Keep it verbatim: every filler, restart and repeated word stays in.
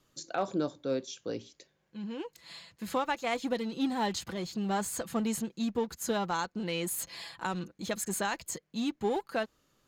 auch noch Deutsch spricht. Mhm. Bevor wir gleich über den Inhalt sprechen, was von diesem E-Book zu erwarten ist. Ähm, ich habe es gesagt, E-Book,